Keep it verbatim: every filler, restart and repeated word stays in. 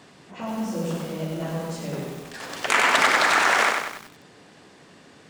Health and Social Care Level two.